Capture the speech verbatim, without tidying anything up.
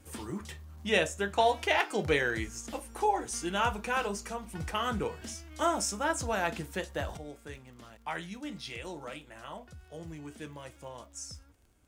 Fruit? Yes, they're called cackleberries. Of course, and avocados come from condors. Oh, so that's why I can fit that whole thing in my... Are you in jail right now? Only within my thoughts.